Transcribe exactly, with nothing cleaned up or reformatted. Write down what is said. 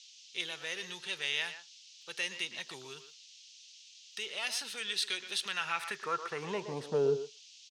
eller hvad det nu kan være, hvordan den er gået. Det er selvfølgelig skønt, hvis man har haft et godt planlægningsmøde.